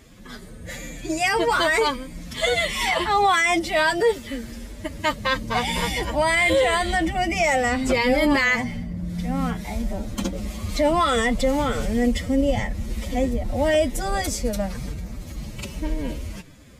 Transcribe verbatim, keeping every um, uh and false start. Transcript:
也完，完全的，完全的触电了，简直难，真忘了，哎都，真忘了，真忘了，那触电了，开机，我也走着去了，嗯。